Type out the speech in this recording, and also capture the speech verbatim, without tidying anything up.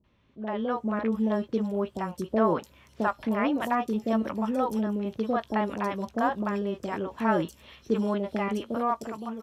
ដែលលោកមករស់នៅជាមួយតាំងពីតូចសពថ្ងៃម្ដាយចិញ្ចឹមរបស់លោកនៅមានជីវិតតែម្ដាយបង្កើតបានលាចាកលោកហើយជាមួយនឹងការរៀបរាប់របស់